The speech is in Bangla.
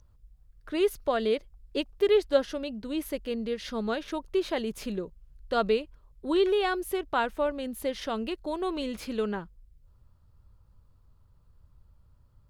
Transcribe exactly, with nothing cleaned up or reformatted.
ক্রিস পলের একতিরিশ দশমিক দুই সেকেন্ডের সময় শক্তিশালী ছিল, তবে উইলিয়ামসের পারফরম্যান্সের সঙ্গে কোনও মিল ছিল না।